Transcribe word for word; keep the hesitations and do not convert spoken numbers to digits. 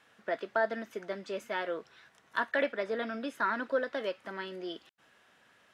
ప్రతిపాదనను సిద్ధం చేశారు. అక్కడి ప్రజల నుండి సానుకూలత వ్యక్తమైంది.